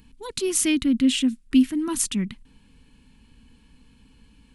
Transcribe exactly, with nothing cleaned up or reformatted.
What do you say to a dish of beef and mustard?